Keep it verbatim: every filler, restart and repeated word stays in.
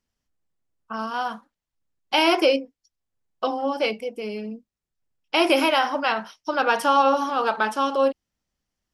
À, ê thì, ồ thì thì thì ê thì hay là hôm nào hôm nào bà cho hôm nào gặp bà cho tôi